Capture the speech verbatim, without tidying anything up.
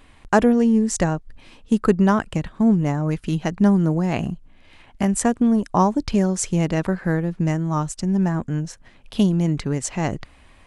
Utterly used up, he could not get home now if he had known the way, and suddenly all the tales he had ever heard of men lost in the mountains came into his head.